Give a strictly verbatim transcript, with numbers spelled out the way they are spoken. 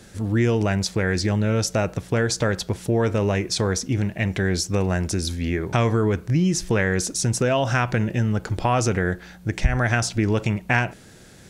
real lens flares, you'll notice that the flare starts before the light source even enters the lens's view. However, with these flares, since they all happen in the compositor, the camera has to be looking at